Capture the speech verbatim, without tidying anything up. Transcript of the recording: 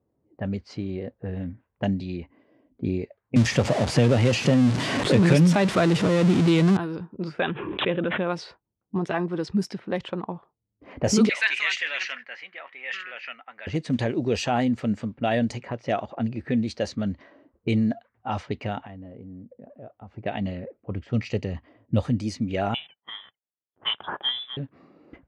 damit sie äh, dann die, die Impfstoffe auch selber herstellen äh, können. Zeitweilig war ja die Idee, ne? Also insofern wäre das ja was, wo man sagen würde, das müsste vielleicht schon auch. Das sind, ja auch die Hersteller schon, das sind ja auch die Hersteller schon engagiert. Zum Teil Uğur Şahin von, von BioNTech hat ja auch angekündigt, dass man in Afrika eine, in Afrika eine Produktionsstätte noch in diesem Jahr.